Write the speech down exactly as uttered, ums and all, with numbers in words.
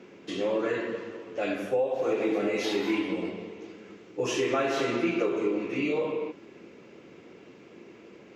Signore, dal fuoco e rimanesse vivo. O si è mai sentito che un Dio